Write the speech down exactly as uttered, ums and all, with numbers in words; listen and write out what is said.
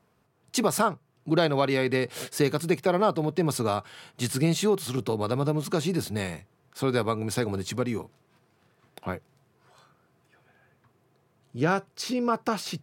千葉さんぐらいの割合で生活できたらなと思っていますが、実現しようとするとまだまだ難しいですね。それでは番組最後まで千葉りを。はい、八街市っ